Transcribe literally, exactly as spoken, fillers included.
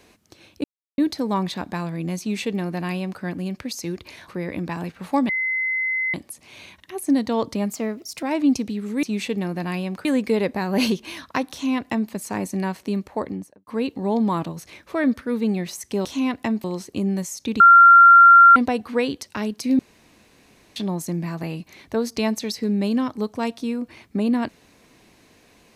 If you're new to Longshot Ballerinas, you should know that I am currently in pursuit of a career in ballet performance. As an adult dancer striving to be really, you should know that I am really good at ballet. I can't emphasize enough the importance of great role models for improving your skill. Can't emphasize in the studio. And by great, I do mean professionals in ballet. Those dancers who may not look like you, may not